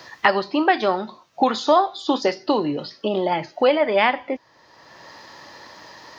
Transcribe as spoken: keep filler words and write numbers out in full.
Agustín Bayón cursó sus estudios en la Escuela de Artes